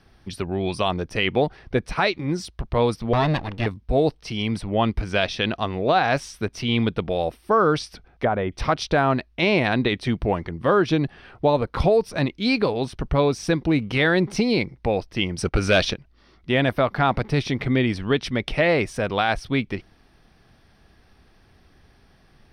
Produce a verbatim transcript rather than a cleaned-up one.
the rules on the table. The Titans proposed one that would give both teams one possession unless the team with the ball first got a touchdown and a two-point conversion, while the Colts and Eagles proposed simply guaranteeing both teams a possession. The N F L Competition Committee's Rich McKay said last week that